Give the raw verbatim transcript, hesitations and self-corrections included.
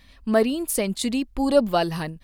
Marine sanctuary ਪੂਰਬ ਵੱਲ ਹਨ।